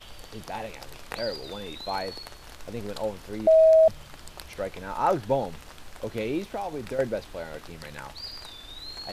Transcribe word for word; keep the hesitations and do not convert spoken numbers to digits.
His batting average is terrible. one eighty-five. I think he went oh and three. Striking out. Alex Bohm. Okay, he's probably third best player on our team right now.